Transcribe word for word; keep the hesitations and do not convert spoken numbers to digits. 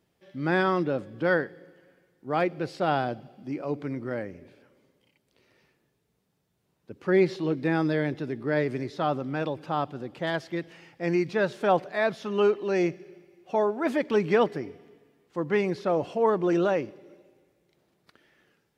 mound of dirt right beside the open grave. The priest looked down there into the grave and he saw the metal top of the casket, and he just felt absolutely horrifically guilty for being so horribly late.